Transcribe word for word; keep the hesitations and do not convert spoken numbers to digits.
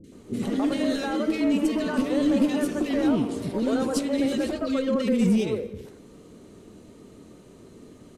अपने लाभ के नीचे का खेल नहीं खेल सकते हम, और अब अच्छे नहीं लगे तो कोई और दे दीजिए।